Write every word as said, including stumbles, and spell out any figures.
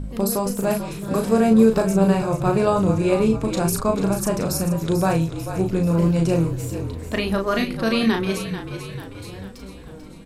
v posolstve k otvoreniu tzv. Pavilónu viery počas cé ó pé dvadsaťosem v Dubaji v uplynulú nedeľu. Príhovor, ktorý na mieste